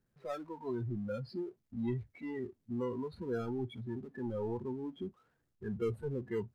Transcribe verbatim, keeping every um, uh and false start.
algo con el gimnasio y es que no, no se me da mucho, siento que me aburro mucho, entonces lo que